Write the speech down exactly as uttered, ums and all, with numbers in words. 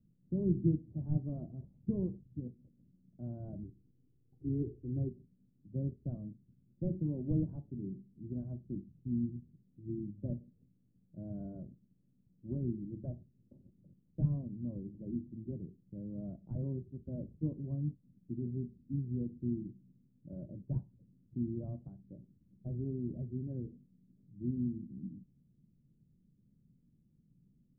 it's always good to have a, a short stick um, to, to make those sounds. First of all, what you have to do, you're going to have to choose the best uh, way, the best sound noise that you can get it. So uh, I always prefer short ones because it's easier to uh, adapt to the R factor. As you, as you know, the